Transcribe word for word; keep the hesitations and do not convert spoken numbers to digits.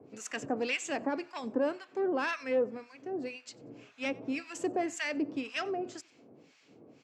dos cascavelenses acaba encontrando por lá mesmo, é muita gente. E aqui você percebe que realmente